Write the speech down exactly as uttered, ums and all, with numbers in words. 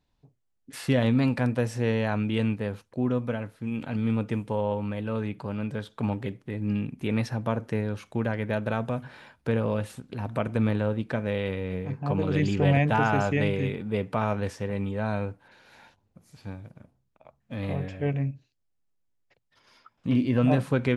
Sí, a mí me encanta ese ambiente oscuro, pero al fin, al mismo tiempo melódico, ¿no? Entonces como que te- tiene esa parte oscura que te atrapa, pero es la parte melódica de Ajá, de como los de instrumentos se libertad, siente. de, de paz, de serenidad. O sea, Oh, eh, chévere. ¿y, y dónde Ah, fue que